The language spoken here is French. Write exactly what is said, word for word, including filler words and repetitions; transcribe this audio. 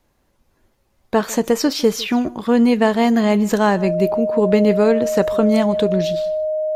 Par cette association, René Varenne réalisera avec des concours bénévoles sa première anthologie.